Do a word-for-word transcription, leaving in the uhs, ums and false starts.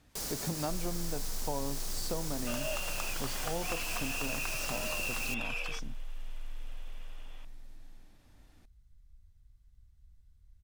The conundrum that foiled so many was all but simple exercise for Doctor Masterson.